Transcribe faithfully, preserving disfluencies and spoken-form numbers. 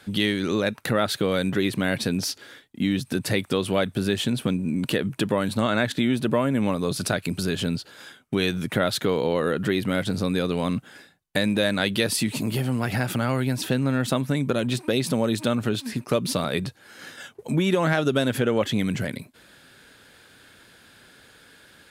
you let Carrasco and Dries Mertens use to take those wide positions when De Bruyne's not, and actually use De Bruyne in one of those attacking positions with Carrasco or Dries Mertens on the other one. And then I guess you can give him like half an hour against Finland or something, but just based on what he's done for his club side, we don't have the benefit of watching him in training.